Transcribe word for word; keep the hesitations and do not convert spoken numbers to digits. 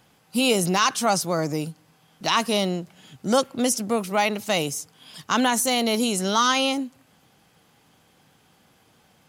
He is not trustworthy. I can look Mister Brooks right in the face. I'm not saying that he's lying,